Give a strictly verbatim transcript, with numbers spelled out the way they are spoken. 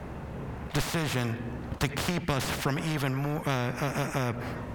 decision to keep us from even more uh, uh, uh,